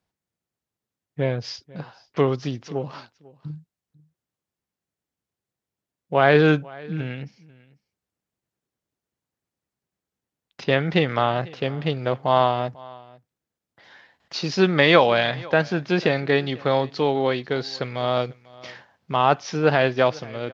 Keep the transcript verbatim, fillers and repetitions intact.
确实，不如自己做。我还是嗯，甜品嘛，甜品的话，其实没有诶，但是之前给女朋友做过一个什么麻糍还是叫什么